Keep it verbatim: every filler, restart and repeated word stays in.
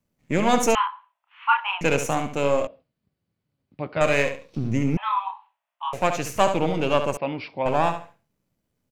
E o nuanță foarte interesantă pe care, din nou, o face statul român de data asta, nu școala,